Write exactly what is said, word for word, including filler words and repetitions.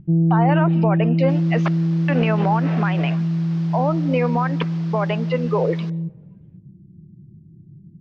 Shire of Boddington is home to Newmont Mining, owned Newmont Boddington Gold.